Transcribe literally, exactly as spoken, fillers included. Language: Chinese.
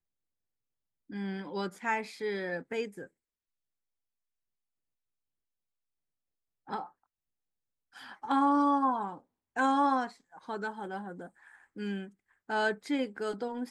嗯，我猜是杯子。哦哦哦，是好的好的好的。嗯呃，这个东